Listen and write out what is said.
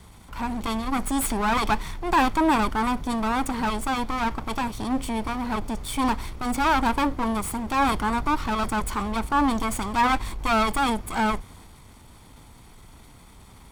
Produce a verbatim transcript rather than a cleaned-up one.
強勁嘅一個支持位嚟㗎。咁但係今日嚟講咧，見到咧就係即係都有一個比較顯著嗰個係跌穿啊。並且我睇翻半日成交嚟講咧，都係啦，就尋日方面嘅成交咧嘅即係誒。